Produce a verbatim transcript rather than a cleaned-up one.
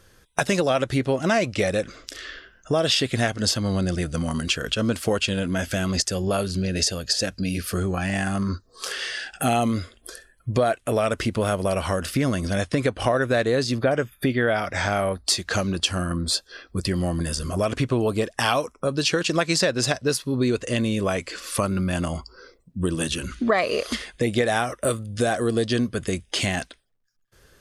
I think a lot of people, and I get it, a lot of shit can happen to someone when they leave the Mormon church. I've been fortunate. My family still loves me. They still accept me for who I am. Um, but a lot of people have a lot of hard feelings. And I think a part of that is you've got to figure out how to come to terms with your Mormonism. A lot of people will get out of the church. And like you said, this ha- this will be with any like fundamental religion. Right. They get out of that religion, but they can't